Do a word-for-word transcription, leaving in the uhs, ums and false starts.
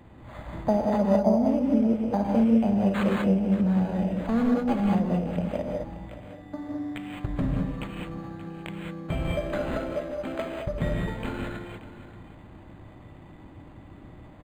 But I will only be upping and increasing my thumb and my ring finger.